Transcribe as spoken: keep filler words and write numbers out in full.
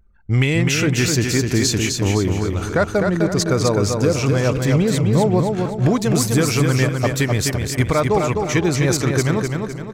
Меньше десяти тысяч выявленных. Как там Милита сказала, сдержанный оптимизм, но вот будем сдержанными оптимистами. И продолжим через несколько минут.